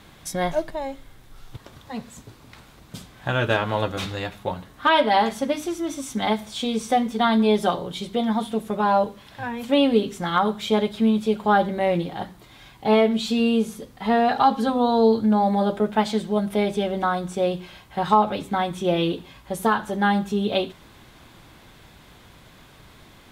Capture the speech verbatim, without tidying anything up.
Okay. Thanks. Hello there, I'm Oliver from the F one. Hi there, so this is Missus Smith. She's seventy-nine years old. She's been in hospital for about Hi. three weeks now. She had a community-acquired pneumonia. Um, she's her obs are all normal. Her blood pressure's one thirty over ninety. Her heart rate's ninety-eight. Her sats are ninety-eight.